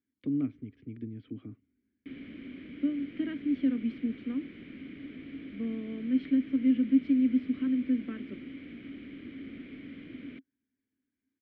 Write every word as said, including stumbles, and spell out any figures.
To nas nikt nigdy nie słucha. Bo teraz mi się robi smutno, bo myślę sobie, że bycie niewysłuchanym to jest bardzo